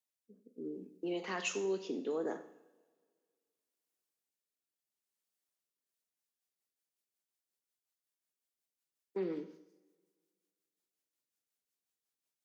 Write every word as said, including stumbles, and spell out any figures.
嗯，因为它出入挺多的。嗯。